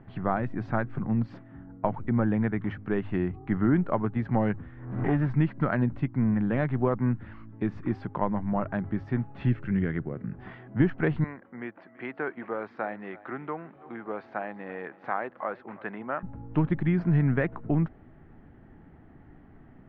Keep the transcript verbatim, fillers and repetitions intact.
Ich weiß, ihr seid von uns auch immer längere Gespräche gewöhnt, aber diesmal ist es nicht nur einen Ticken länger geworden, es ist sogar noch mal ein bisschen tiefgründiger geworden. Wir sprechen mit Peter über seine Gründung, über seine Zeit als Unternehmer durch die Krisen hinweg und